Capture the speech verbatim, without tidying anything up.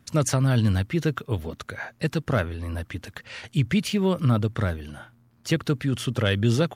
Национальный напиток — водка. Это правильный напиток. И пить его надо правильно. Те, кто пьют с утра и без закуски,